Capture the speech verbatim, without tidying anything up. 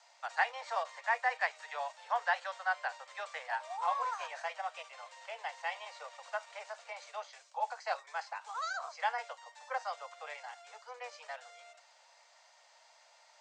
まあ、最年少世界大会出場日本代表となった卒業生や青森県や埼玉県での県内最年少速達警察犬指導手合格者を生みました。知らないとトップクラスのドッグトレーナー犬訓練士になるのに